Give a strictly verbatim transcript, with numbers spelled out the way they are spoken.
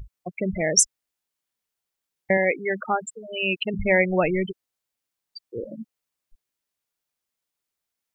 of comparison. Where you're constantly comparing what you're doing.